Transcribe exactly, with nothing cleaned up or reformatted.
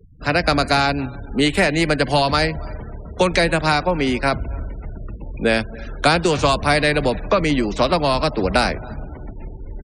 คณะกรรมการมีแค่นี้มันจะพอไหมกลไกสภาก็มีครับนะการตรวจสอบภายในระบบก็มีอยู่สตงก็ตรวจได้